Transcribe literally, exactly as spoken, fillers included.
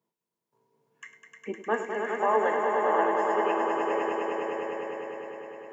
It must have fallen when I was sitting